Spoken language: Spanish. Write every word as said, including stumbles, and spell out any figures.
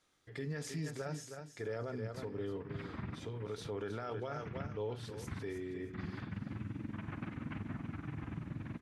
Pequeñas islas creaban sobre, sobre, sobre el agua los, este,